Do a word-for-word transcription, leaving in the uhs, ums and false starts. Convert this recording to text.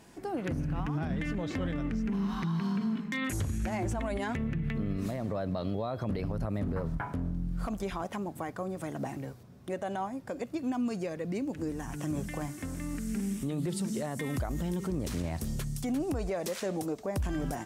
一人ですか？はい、いつも一人なんです。Đã hẹn xong rồi nhá. Ừ, mấy ông rồi anh bận quá không điện hỏi thăm em được. Không chỉ hỏi thăm một vài câu như vậy là bạn được. Người ta nói cần ít nhất năm mươi giờ để biến một người lạ thành người quen. Nhưng tiếp xúc với ai tôi cũng cảm thấy nó cứ nhạt nhạt. chín mươi giờ để từ một người quen thành người bạn.